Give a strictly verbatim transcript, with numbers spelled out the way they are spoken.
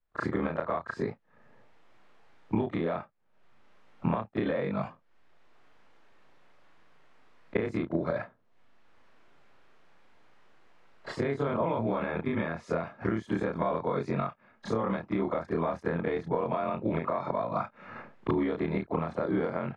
kaksikymmentäkaksi. Lukija Matti Leino. Esipuhe. Seisoin olohuoneen pimeässä, rystyset valkoisina, sormet tiukasti lasten baseball-mailan kumikahvalla. Tuijotin ikkunasta yöhön,